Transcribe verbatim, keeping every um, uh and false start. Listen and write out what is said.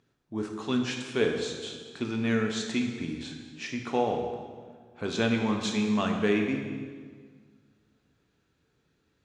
With clenched fists to the nearest teepees, she called, "Has anyone seen my baby?"